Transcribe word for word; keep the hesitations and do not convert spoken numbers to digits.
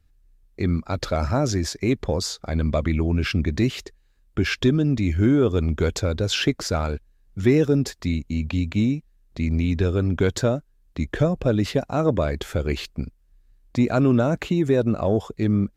Im Atrahasis-Epos, einem babylonischen Gedicht, bestimmen die höheren Götter das Schicksal, während die Igigi, die niederen Götter, die körperliche Arbeit verrichten. Die Anunnaki werden auch im